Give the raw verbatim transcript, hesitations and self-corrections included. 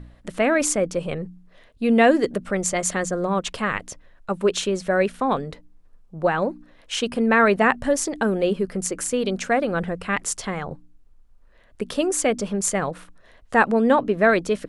The fairy said to him, "You know that the princess has a large cat, of which she is very fond. Well, she can marry that person only who can succeed in treading on her cat's tail." The king said to himself, "That will not be very difficult."